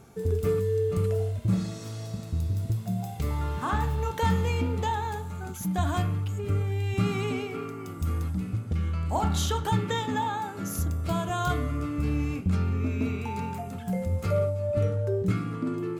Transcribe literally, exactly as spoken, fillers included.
Hanukan linda está aquí, ocho candelas para mí.